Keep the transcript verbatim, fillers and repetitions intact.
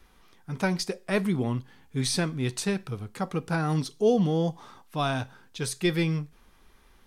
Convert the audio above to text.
And thanks to everyone who sent me a tip of a couple of pounds or more via Just Giving.